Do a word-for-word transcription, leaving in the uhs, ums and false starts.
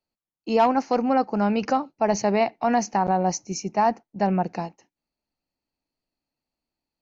Hi ha una fórmula econòmica per a saber on està l'elasticitat del mercat.